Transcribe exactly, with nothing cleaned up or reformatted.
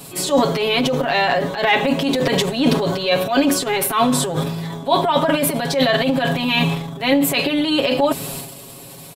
जो होते हैं, जो अरेबिक की जो तजवीद होती है, फोनिक्स जो है, साउंड्स जो, वो प्रॉपर वे से बच्चे लर्निंग करते हैं। देन सेकेंडली एक और